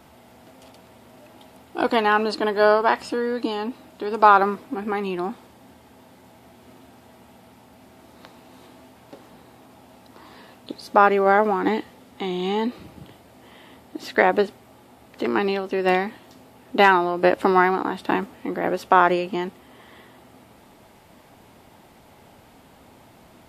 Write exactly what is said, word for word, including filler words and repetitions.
Okay, now I'm just going to go back through again, through the bottom with my needle. Get this body where I want it, and just grab his, get my needle through there, down a little bit from where I went last time, and grab his body again.